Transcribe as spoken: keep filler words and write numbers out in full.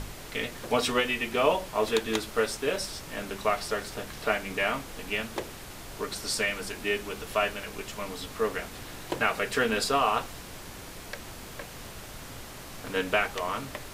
Okay, once you're ready to go, all you have to do is press this and the clock starts timing down. Again, works the same as it did with the five minute which one was programmed. Now if I turn this off and then back on,